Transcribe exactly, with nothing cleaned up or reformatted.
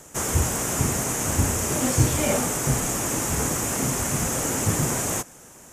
다시 해요.